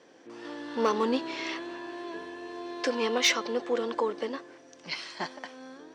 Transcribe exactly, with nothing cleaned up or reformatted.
মামনি, তুমি আমার স্বপ্ন পূরণ করবে না?